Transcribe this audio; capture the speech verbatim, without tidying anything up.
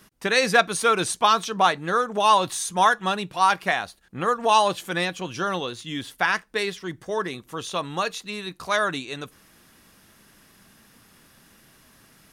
Today's episode is sponsored by NerdWallet's Smart Money Podcast. NerdWallet's financial journalists use fact-based reporting for some much-needed clarity in the